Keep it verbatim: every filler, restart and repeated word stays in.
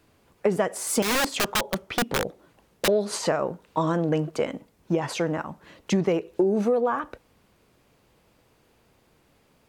Is that same circle of people also on LinkedIn? Yes or no? Do they overlap?